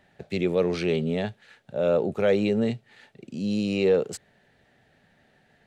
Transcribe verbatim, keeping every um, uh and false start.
перевооружения Украины. И